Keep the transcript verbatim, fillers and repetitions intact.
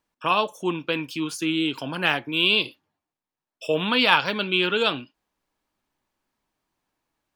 เพราะคุณเป็น คิว ซี ของแผนกนี้ผมไม่อยากให้มันมีเรื่อง